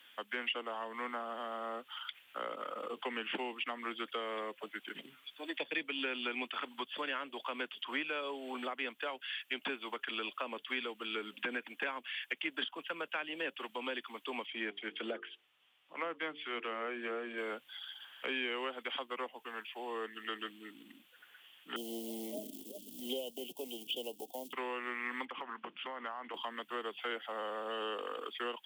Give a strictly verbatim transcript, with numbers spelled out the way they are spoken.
bien inchallah عاونونا كم الفو باش نعملوا ريزلتا بوزيتيف. تولي تقريبا المنتخب البوتسواني عنده قامات طويله واللاعبيه نتاعو يمتازوا بك القامه طويله وبالبدانات نتاعهم، اكيد باش تكون ثم تعليمات ربما لكم انتم في في, في اللاكس. والله بيان سور اي اي اي واحد يحضر روحه كم الفو اللاعب الكل اللي مشى لابو كونترو. المنتخب البوتسواني عنده قامات صحيحه سواء